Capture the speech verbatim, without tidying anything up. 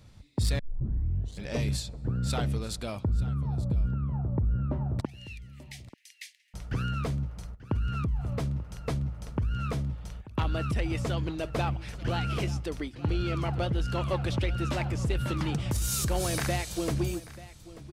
Sam and Ace. Cypher, let's go. Cypher, let's go. I'ma tell you something about black history. Me and my brothers gon' orchestrate this like a symphony. Going back when we